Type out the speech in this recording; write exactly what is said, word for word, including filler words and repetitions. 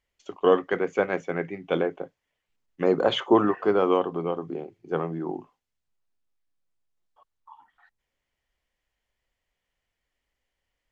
استقرار كده سنة سنتين تلاتة، ما يبقاش كله كده ضرب ضرب يعني زي ما بيقولوا.